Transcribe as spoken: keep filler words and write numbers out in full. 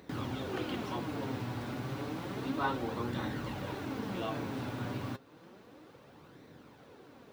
เขามีธุรกิจครอบครัวที่บ้านโมต้องการเรา